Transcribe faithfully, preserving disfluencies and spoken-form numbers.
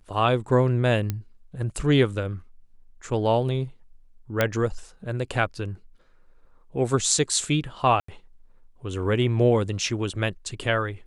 five grown men, and three of them, Trelawney, Redruth, and the captain, over six feet high, was already more than she was meant to carry.